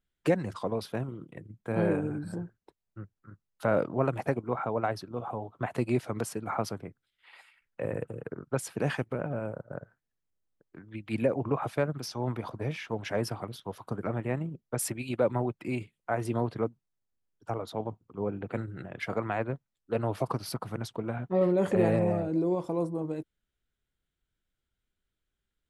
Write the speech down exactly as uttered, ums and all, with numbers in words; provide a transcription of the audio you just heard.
جنت خلاص، فاهم يعني انت. ايوه بالظبط. م- م. ف ولا محتاج اللوحة ولا عايز اللوحة، هو محتاج يفهم بس ايه اللي حصل يعني. آه، بس في الآخر بقى بي- بيلاقوا اللوحة فعلا، بس هو ما بياخدهاش، هو مش عايزها خلاص، هو فقد الأمل يعني. بس بيجي بقى موت ايه، عايز يموت الواد بتاع العصابة اللي هو اللي كان شغال معاه ده، لأن هو فقد الثقة في الناس كلها. ايوه من الاخر يعني هو آه اللي هو خلاص بقى بقت